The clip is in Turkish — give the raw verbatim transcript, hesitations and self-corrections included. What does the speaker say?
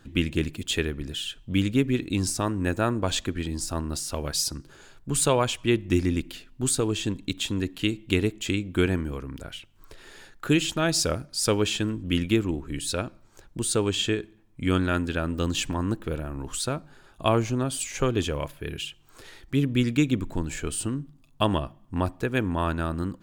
bilgelik içerebilir. Bilge bir insan neden başka bir insanla savaşsın? Bu savaş bir delilik. Bu savaşın içindeki gerekçeyi göremiyorum der. Krishna ise savaşın bilge ruhuysa, bu savaşı yönlendiren, danışmanlık veren ruhsa, Arjuna şöyle cevap verir. Bir bilge gibi konuşuyorsun ama madde ve mananın